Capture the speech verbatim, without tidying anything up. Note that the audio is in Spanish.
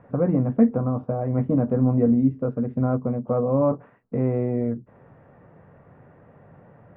A ver, y en efecto, ¿no? O sea, imagínate el mundialista seleccionado con Ecuador, eh,